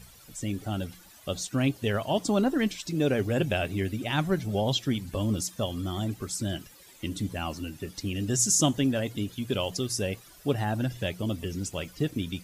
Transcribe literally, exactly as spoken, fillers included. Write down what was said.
the same kind of, of strength there. Also, another interesting note I read about here, the average Wall Street bonus fell nine percent in two thousand fifteen. And this is something that I think you could also say would have an effect on a business like Tiffany,